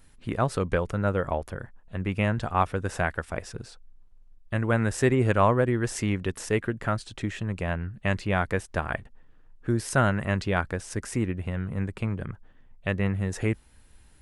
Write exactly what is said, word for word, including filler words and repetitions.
He also built another altar, and began to offer the sacrifices. And when the city had already received its sacred constitution again, Antiochus died, whose son Antiochus succeeded him in the kingdom, and in his hateful